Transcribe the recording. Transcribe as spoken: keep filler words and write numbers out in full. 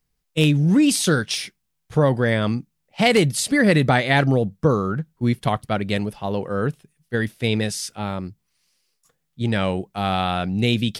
a research program headed, spearheaded by Admiral Byrd, who we've talked about again with Hollow Earth, very famous, um, you know, uh, Navy